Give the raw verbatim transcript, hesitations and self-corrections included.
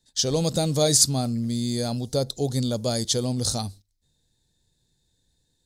שלום מתן וייסמן מעמותת עוגן לבית, שלום לך.